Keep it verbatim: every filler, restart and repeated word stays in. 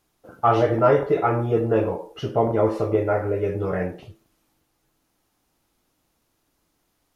A żegnaj ty ani jednego — przypomniał sobie nagle Jednoręki.